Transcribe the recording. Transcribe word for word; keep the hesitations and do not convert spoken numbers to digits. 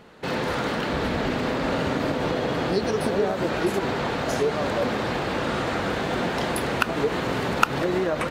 यही रुक सकते हैं आप।